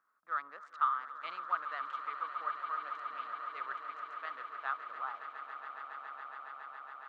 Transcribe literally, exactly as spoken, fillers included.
During this time, any one of them should be reported for a misdemeanor. They were to be suspended without delay.